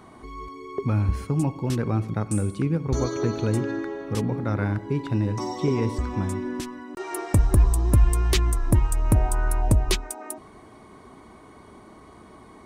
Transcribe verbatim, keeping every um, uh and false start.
Bà sống ở con để bạn đạp nở chi viết robot clay clay robot Dara P Channel G S Command.